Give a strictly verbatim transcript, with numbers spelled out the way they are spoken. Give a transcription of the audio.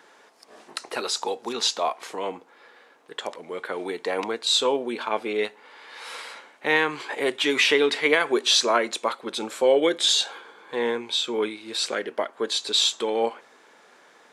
telescope, we'll start from the top and work our way downwards. So we have a, um, a dew shield here which slides backwards and forwards. Um, so you slide it backwards to store